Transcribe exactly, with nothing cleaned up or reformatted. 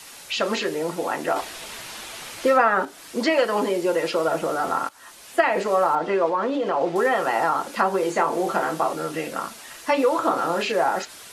什么是领土完整，对吧？你这个东西就得说道说道了。再说了，这个王毅呢，我不认为啊他会向乌克兰保证这个，他有可能是